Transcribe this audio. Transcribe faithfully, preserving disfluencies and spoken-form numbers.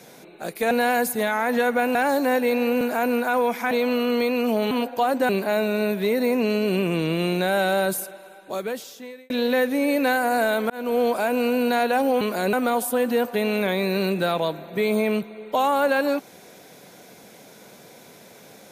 أكناس عجبا آن أن أوحى منهم قد أنذر الناس وبشر الذين آمنوا أن لهم أنم صدق عند ربهم قال